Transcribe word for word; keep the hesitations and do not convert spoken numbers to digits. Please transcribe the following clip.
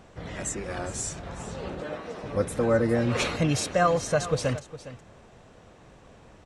S E S. What's the word again? Can you spell sesquicent?